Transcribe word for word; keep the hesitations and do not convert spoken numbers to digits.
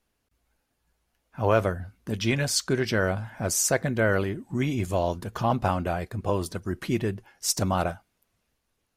However, the genus Scuttigera has secondarily re-evolved a compound eye composed of repeated stemata.